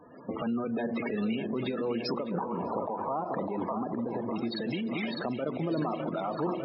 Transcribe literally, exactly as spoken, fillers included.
fannoo addaatti kennee hojiirra oolchuu qabna. Qoqqofaa qajeelfama dhibba saddeetii sadii kan bara kuma lamaaf kudha afur